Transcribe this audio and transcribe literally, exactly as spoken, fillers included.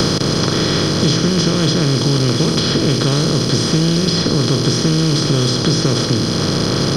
Ich wünsche euch einen guten Rutsch, egal ob besinnlich oder besinnungslos besoffen.